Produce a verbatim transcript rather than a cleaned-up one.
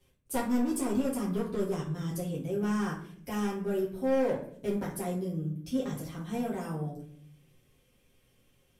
จากงานวิจัยที่อาจารย์ยกตัวอย่างมาจะเห็นได้ว่าการบริโภคเป็นปัจจัยหนึ่งที่อาจจะทำให้เรา